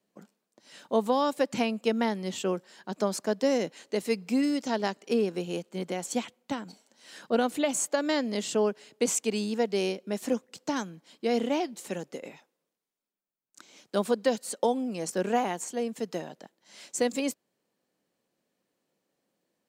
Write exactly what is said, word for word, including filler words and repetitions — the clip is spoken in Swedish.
Och varför tänker människor att de ska dö? Det är för Gud har lagt evigheten i deras hjärtan. Och de flesta människor beskriver det med fruktan. Jag är rädd för att dö. De får dödsångest och rädsla inför döden. Sen finns